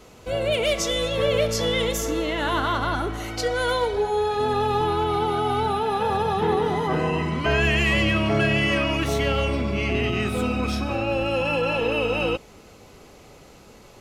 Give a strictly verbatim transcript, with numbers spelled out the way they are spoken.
一直一直想着我，我没有没有向你诉说。